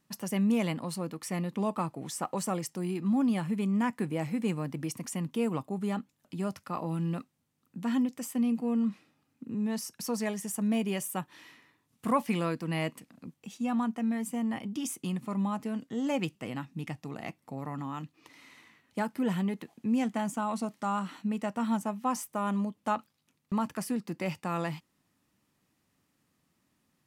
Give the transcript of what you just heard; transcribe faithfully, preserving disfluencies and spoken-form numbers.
Sen mielenosoitukseen nyt lokakuussa osallistui monia hyvin näkyviä hyvinvointibisneksen keulakuvia, jotka on vähän nyt tässä niin kuin myös sosiaalisessa mediassa profiloituneet hieman tämmöisen disinformaation levittäjänä, mikä tulee koronaan. Ja kyllähän nyt mieltään saa osoittaa mitä tahansa vastaan, mutta matka sylttytehtaalle